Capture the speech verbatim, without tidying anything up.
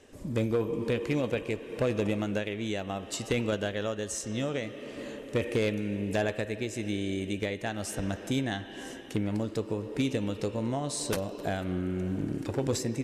Vengo per primo perché poi dobbiamo andare via, ma ci tengo a dare lode al Signore perché mh, dalla catechesi di, di Gaetano stamattina, che mi ha molto colpito e molto commosso, um, ho proprio sentito